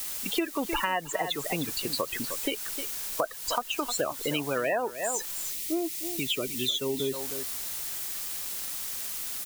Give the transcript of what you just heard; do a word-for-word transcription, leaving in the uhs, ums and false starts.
The cuticle pads at your fingertips are too thick, but touch yourself anywhere else. He shrugged his shoulders.